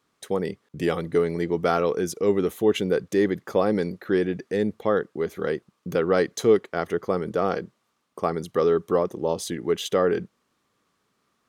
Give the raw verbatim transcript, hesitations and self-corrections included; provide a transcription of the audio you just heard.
twenty. The ongoing legal battle is over the fortune that David Kleiman created in part with Wright, that Wright took after Kleiman died. Kleiman's brother brought the lawsuit which started